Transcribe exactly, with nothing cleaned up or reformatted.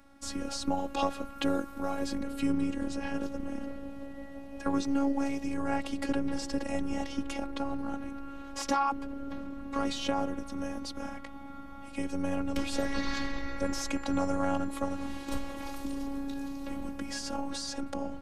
see a small puff of dirt rising a few meters ahead of the man. There was no way the Iraqi could have missed it, and yet he kept on running. "Stop!" Bryce shouted at the man's back. He gave the man another second, then skipped another round in front of him. It would be so simple.